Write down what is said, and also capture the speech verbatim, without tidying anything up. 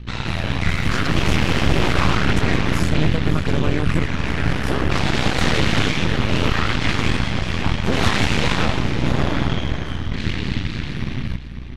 攻め立てなければよける。